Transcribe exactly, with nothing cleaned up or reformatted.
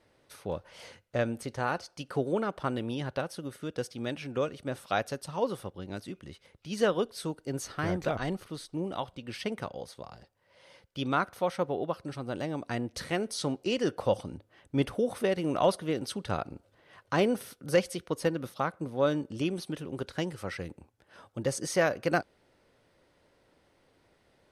vor. Ähm, Zitat, die Corona-Pandemie hat dazu geführt, dass die Menschen deutlich mehr Freizeit zu Hause verbringen als üblich. Dieser Rückzug ins Heim ja, beeinflusst nun auch die Geschenkeauswahl. Die Marktforscher beobachten schon seit längerem einen Trend zum Edelkochen mit hochwertigen und ausgewählten Zutaten. einundsechzig Prozent der Befragten wollen Lebensmittel und Getränke verschenken. Und das ist ja genau...